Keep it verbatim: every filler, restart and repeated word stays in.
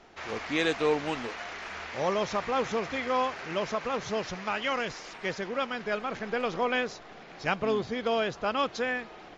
Lo quiere todo el mundo. O los aplausos, digo, los aplausos mayores que seguramente al margen de los goles se han producido esta noche